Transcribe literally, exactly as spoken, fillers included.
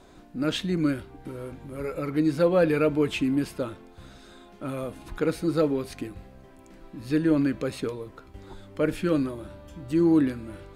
Нашли мы, организовали рабочие места в Краснозаводске, Зеленый поселок, Парфеново, Диулино,